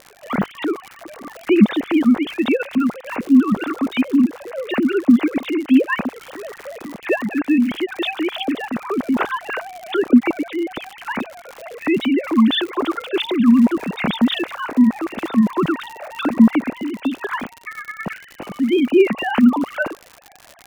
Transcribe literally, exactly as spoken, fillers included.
Sie interessieren sich für die Öffnungszeiten unserer Boutiquen, dann drücken Sie bitte die eins. Für ein persönliches Gespräch mit einem Kundenberater drücken Sie bitte die zwei. Für telefonische Produktbestellungen sowie technische Fragen zu Ihrem Produkt drücken Sie bitte die drei. Sehr geehrte Anrufer,